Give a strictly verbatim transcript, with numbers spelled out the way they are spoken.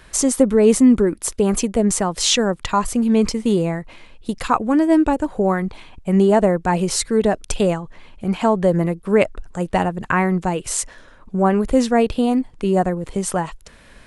As the brazen brutes fancied themselves sure of tossing him into the air, he caught one of them by the horn and the other by his screwed-up tail, and held them in a grip like that of an iron vice, one with his right hand, the other with his left.